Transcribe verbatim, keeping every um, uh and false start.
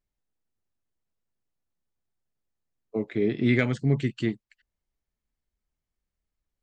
Ok, y digamos como que, que